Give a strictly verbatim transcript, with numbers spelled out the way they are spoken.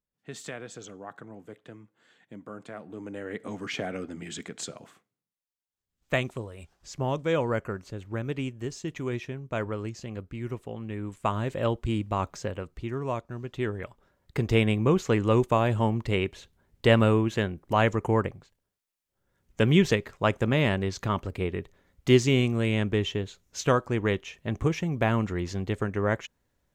His status as a rock and roll victim and burnt-out luminary overshadowed the music itself. Thankfully, Smog Veil Records has remedied this situation by releasing a beautiful new five L P box set of Peter Lochner material, containing mostly lo-fi home tapes, demos, and live recordings. The music, like the man, is complicated, dizzyingly ambitious, starkly rich, and pushing boundaries in different directions.